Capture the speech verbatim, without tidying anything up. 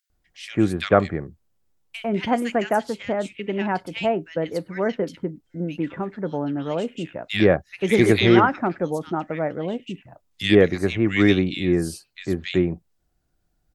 she'll just dump him. And Penny's like, that's a chance you're going to have to take, but it's worth it to be comfortable in the relationship. Yeah. Because, because if you're he, not comfortable, it's not the right relationship. Yeah, because he really is is being